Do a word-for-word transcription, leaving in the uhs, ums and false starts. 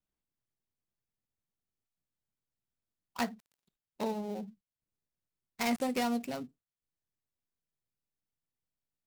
अ- ओ, ऐसा क्या मतलब?